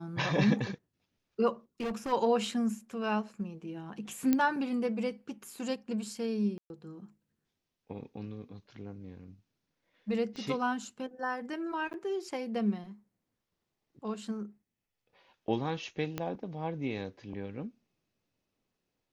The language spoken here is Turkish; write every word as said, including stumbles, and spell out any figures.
anda onu yo yoksa Ocean's Twelve miydi ya? İkisinden birinde Brad Pitt sürekli bir şey yiyordu. O, onu hatırlamıyorum. Brad Pitt Şey olan Şüpheliler'de mi vardı, şeyde mi? Ocean olan Şüpheliler'de var diye hatırlıyorum.